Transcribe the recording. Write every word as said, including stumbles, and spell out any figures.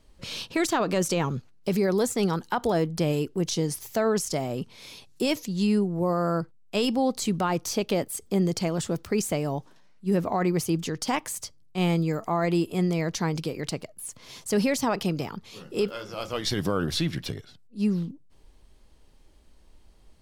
Here's how it goes down. If you're listening on upload date, which is Thursday, if you were able to buy tickets in the Taylor Swift presale, you have already received your text and you're already in there trying to get your tickets. So here's how it came down. If, I, I thought you said you've already received your tickets. You